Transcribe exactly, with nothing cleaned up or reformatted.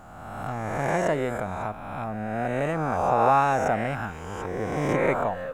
ให้ใจเย็นก่อนครับมันไม่ได้หมายความว่าจะไม่หายหรือไม่ไปก่อน